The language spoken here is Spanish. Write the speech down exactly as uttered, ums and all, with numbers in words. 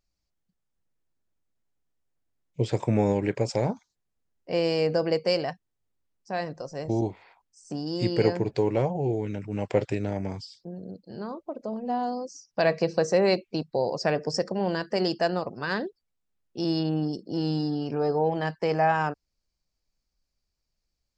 O sea, como doble pasada. eh, doble tela, ¿sabes? Entonces, Uf. ¿Y sí, pero por todo lado o en alguna parte nada más? mm, no, por todos lados, para que fuese de tipo, o sea, le puse como una telita normal y, y luego una tela